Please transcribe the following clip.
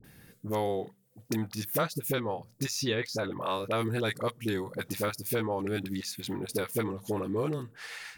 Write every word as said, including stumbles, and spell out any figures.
hvor jamen, de første fem år, det siger ikke særlig meget. Der vil man heller ikke opleve, at de første fem år nødvendigvis, hvis man investerer fem hundrede kroner om måneden,